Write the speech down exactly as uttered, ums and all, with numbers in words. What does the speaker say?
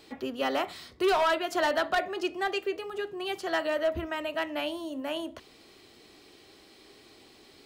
Material है तो ये और भी अच्छा लगता, बट मैं जितना देख रही थी मुझे उतना ही अच्छा लग रहा था। फिर मैंने कहा नहीं नहीं